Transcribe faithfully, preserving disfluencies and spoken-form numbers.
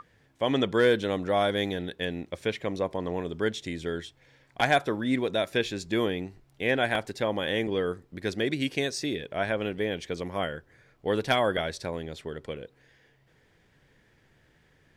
if I'm in the bridge and I'm driving and, and a fish comes up on the, one of the bridge teasers, I have to read what that fish is doing, and I have to tell my angler, because maybe he can't see it. I have an advantage because I'm higher, or the tower guy's telling us where to put it.